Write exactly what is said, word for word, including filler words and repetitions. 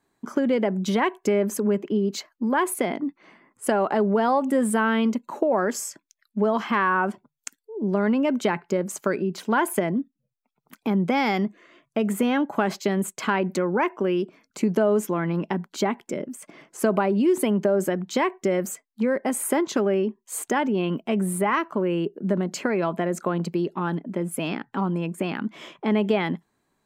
included objectives with each lesson. So a well-designed course will have learning objectives for each lesson, and then exam questions tied directly to those learning objectives. So by using those objectives, you're essentially studying exactly the material that is going to be on the exam, on the exam. And again,